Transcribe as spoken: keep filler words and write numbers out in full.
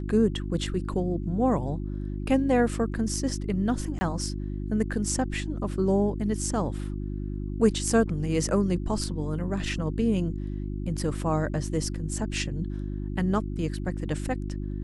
good which we call moral can therefore consist in nothing else than the conception of law in itself, which certainly is only possible in a rational being, insofar as this conception, and not the expected effect,